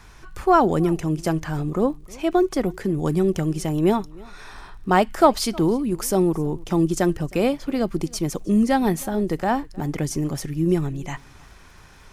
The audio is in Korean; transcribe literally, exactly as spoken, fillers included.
푸아 원형 경기장 다음으로 세 번째로 큰 원형 경기장이며 마이크 없이도 육성으로 경기장 벽에 소리가 부딪히면서 웅장한 사운드가 만들어지는 것으로 유명합니다.